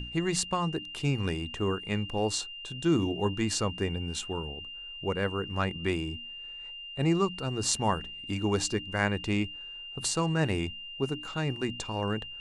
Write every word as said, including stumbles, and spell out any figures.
He responded keenly to her impulse to do or be something in this world, whatever it might be, and he looked on the smart, egoistic vanity of so many with a kindly, tolerant,